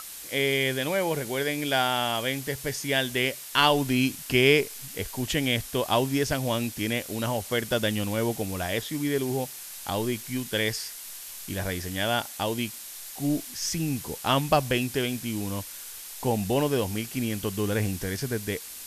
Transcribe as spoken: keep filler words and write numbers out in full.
Eh, de nuevo, recuerden la venta especial de Audi, que escuchen esto, Audi de San Juan tiene unas ofertas de año nuevo como la S U V de lujo Audi Q tres y la rediseñada Audi Q cinco, ambas veinte veintiuno con bonos de dos mil quinientos dólares e intereses desde